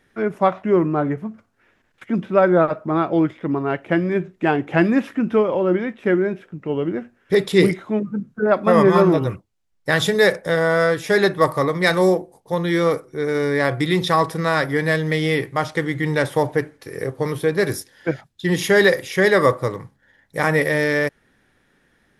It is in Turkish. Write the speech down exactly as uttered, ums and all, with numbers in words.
e, farklı yorumlar yapıp sıkıntılar yaratmana, oluşturmana, kendine yani kendine sıkıntı olabilir, çevrenin sıkıntı olabilir. Bu iki Peki, konuda bir şey yapman tamam, neden olur? anladım. Yani şimdi e, şöyle bakalım. Yani o konuyu e, yani bilinçaltına yönelmeyi başka bir günde sohbet e, konusu ederiz. Evet. Şimdi şöyle şöyle bakalım. Yani